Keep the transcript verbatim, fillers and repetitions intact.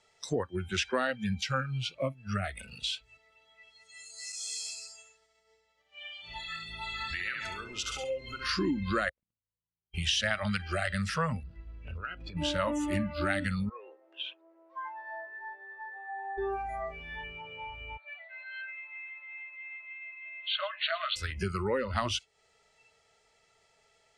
court was described in terms of dragons. The emperor was called the True Dragon. He sat on the dragon throne and wrapped himself in dragon robes. So jealously did the royal house